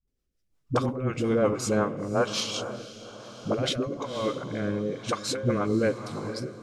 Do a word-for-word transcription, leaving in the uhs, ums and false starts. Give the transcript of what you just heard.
تاخد بالها من شغلها بس هي ملهاش ملهاش علاقة يعني شخصية مع الولاد، فاهم قصدي؟